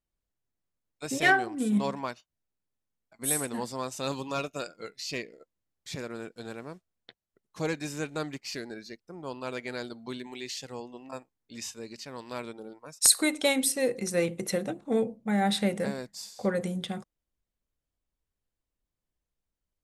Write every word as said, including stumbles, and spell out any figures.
Da sevmiyor musun? Yani Normal. Bilemedim, o se- zaman sana bunlarda da ö- şey bir şeyler öne- öneremem. Kore dizilerinden bir iki şey önerecektim de onlar da genelde bully mully işler olduğundan listede geçen, onlar da önerilmez. Squid Games'i izleyip bitirdim. O bayağı şeydi. Evet. Kore deyince.